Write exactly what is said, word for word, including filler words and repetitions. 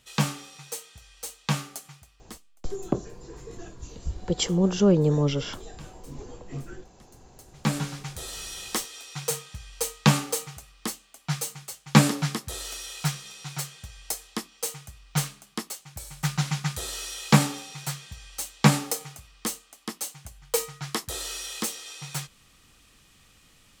Почему Джой не можешь?